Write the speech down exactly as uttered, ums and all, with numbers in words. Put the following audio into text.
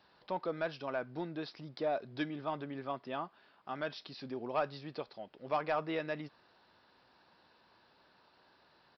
tant comme match dans la Bundesliga deux mille vingt deux mille vingt et un, un match qui se déroulera à dix-huit heures trente. On va regarder et analyser